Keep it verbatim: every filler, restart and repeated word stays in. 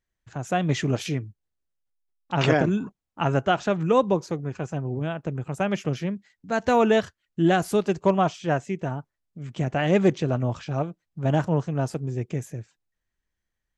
מכנסיים משולשים. אז, כן. אתה, אז אתה עכשיו לא בוקסוק מכנסיים מרובים, אתה מכנסיים משולשים, ואתה הולך לעשות את כל מה שעשית, כי אתה עבד שלנו עכשיו, ואנחנו הולכים לעשות מזה כסף.